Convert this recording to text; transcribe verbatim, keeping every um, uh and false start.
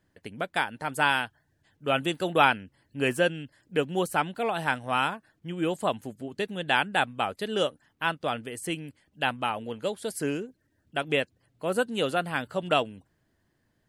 tỉnh Bắc Kạn tham gia. Đoàn viên công đoàn, người dân được mua sắm các loại hàng hóa, nhu yếu phẩm phục vụ Tết Nguyên đán đảm bảo chất lượng, an toàn vệ sinh, đảm bảo nguồn gốc xuất xứ. Đặc biệt, có rất nhiều gian hàng không đồng.